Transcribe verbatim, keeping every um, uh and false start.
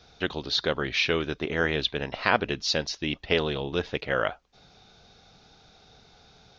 Geological discoveries show that the area has been inhabited since the Paleolithic era.